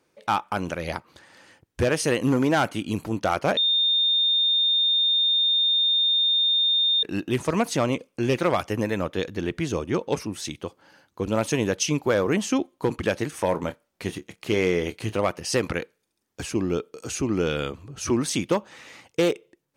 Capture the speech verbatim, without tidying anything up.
a Andrea per essere nominati in puntata. Le informazioni le trovate nelle note dell'episodio o sul sito. Con donazioni da cinque euro in su compilate il form che, che, che trovate sempre sul, sul, sul sito e